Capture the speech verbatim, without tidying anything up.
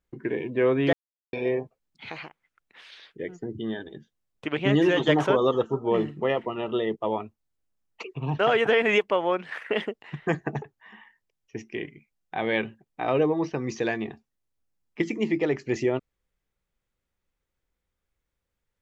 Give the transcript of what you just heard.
Yo digo que Jackson Quiñones. ¿Te imaginas Quiñones que sea Jackson? Es un jugador de fútbol. Voy a ponerle Pavón. No, yo también diría Pavón. Es que, a ver, ahora vamos a miscelánea. ¿Qué significa la expresión